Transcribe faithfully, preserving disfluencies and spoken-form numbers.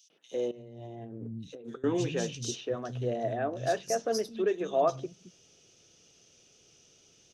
Eh, é grunge, acho que chama, que é é um acho que é essa mistura de rock